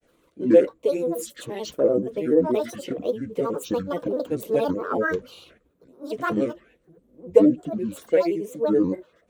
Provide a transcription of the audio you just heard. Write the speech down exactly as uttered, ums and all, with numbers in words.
Things trash for the bigger makes you you don't make nothing because later on you can go to this phrase when